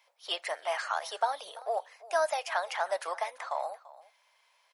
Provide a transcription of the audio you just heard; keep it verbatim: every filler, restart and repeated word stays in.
已准备好一包礼物，吊在长长的竹竿头。